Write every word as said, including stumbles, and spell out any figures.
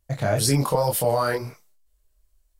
Okay. It was in qualifying.